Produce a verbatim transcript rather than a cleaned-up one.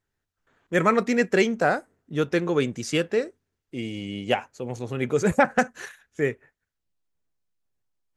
Mi hermano tiene treinta, yo tengo veintisiete y ya, somos los únicos. Sí.